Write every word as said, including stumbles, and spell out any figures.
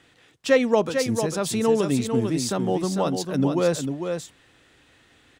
Jay Robertson, Jay Robertson says, I've seen all of these movies, some more than once, and the worst...